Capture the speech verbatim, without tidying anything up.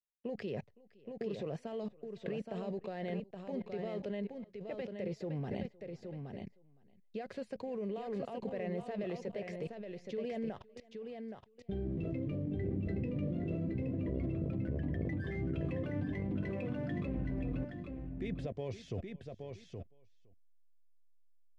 Lukijat: Ursula Salo, Riitta Havukainen, Puntti Valtonen ja Petteri Summanen. Jaksossa kuulun laulun alkuperäinen sävellys ja teksti Julian Knott. Julian Knott. Pipsapossu. Pipsapossu.